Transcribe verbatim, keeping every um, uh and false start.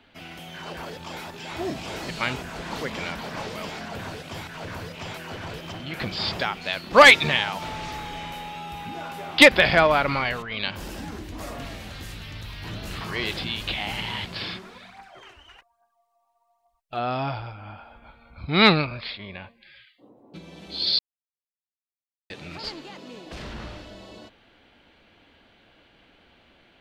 If I'm quick enough, oh well. You can stop that right now! Get the hell out of my arena! Pretty cat. Uh, hmm, Sheena. Kittens.